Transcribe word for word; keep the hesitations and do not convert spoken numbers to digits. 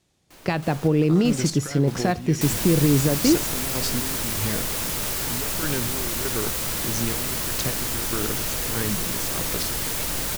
καταπολεμήσει τη συνεξάρτηση στη ρίζα της,